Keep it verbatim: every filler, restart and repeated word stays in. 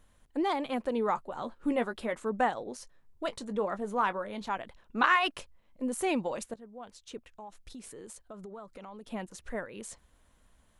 And then Anthony Rockwell, who never cared for bells, went to the door of his library and shouted, "Mike!" in the same voice that had once chipped off pieces of the welkin on the Kansas prairies.